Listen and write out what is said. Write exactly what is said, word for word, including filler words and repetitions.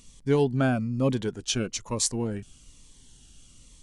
The old man nodded at the church across the way.